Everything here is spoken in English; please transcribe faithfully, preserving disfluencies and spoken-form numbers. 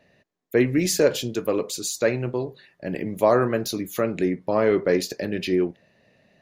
They research and develop sustainable and environmentally friendly bio-based energy.